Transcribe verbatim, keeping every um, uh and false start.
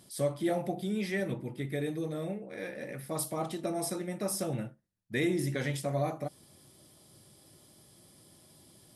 Só que é um pouquinho ingênuo, porque querendo ou não, é, é- faz parte da nossa alimentação, né? Desde que a gente estava lá atrás.